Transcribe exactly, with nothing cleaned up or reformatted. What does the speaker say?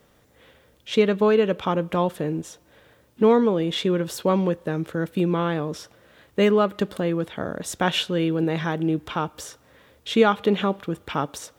She had avoided a pod of dolphins. Normally, she would have swum with them for a few miles. They loved to play with her, especially when they had new pups. She often helped with pups,